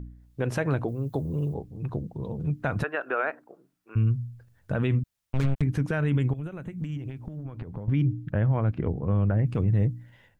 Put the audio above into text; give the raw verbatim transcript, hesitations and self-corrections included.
ngân sách là cũng cũng cũng, cũng, cũng tạm chấp nhận được đấy. Ừ. Tại vì mình thực ra thì mình cũng rất là thích đi những cái khu mà kiểu có Vin đấy, hoặc là kiểu ờ, đấy kiểu như thế.